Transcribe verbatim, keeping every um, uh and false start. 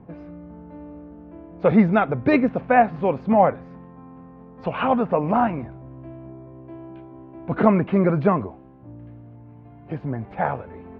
So he's not the biggest, the fastest, or the smartest. So how does a lion become the king of the jungle? His mentality.